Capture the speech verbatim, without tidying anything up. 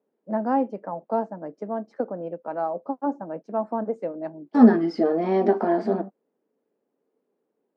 長い時間お母さんが一番近くにいるから、お母さんが一番不安ですよね、本当そうなんですよね。だからその